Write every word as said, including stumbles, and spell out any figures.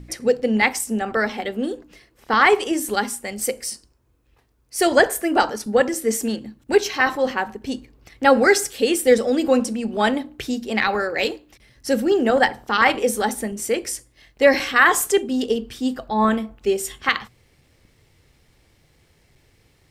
with the next number ahead of me, five is less than six. So let's think about this. What does this mean? Which half will have the peak? Now, worst case, there's only going to be one peak in our array. So if we know that five is less than six, there has to be a peak on this half.